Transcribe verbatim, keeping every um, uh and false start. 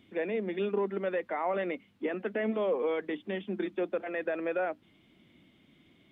కానీ మిగిలిన రోడ్ల మీద కావాలని ఎంత టైంలో డెస్టినేషన్ రీచ్ అవుతారనే దాని మీద